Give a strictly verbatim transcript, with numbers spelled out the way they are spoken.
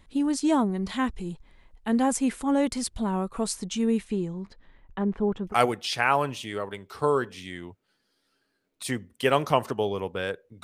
He was young and happy, and as he followed his plough across the dewy field and thought of... I would challenge you, I would encourage you to get uncomfortable a little bit,